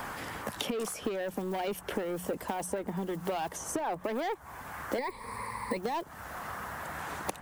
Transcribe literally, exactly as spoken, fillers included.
case here from Life Proof that costs like a hundred bucks. So, right here, there, like that.